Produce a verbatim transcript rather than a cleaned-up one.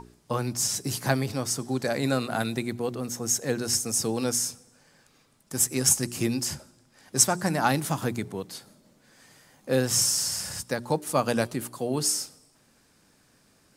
Und ich kann mich noch so gut erinnern an die Geburt unseres ältesten Sohnes, das erste Kind. Es war keine einfache Geburt. Es, der Kopf war relativ groß.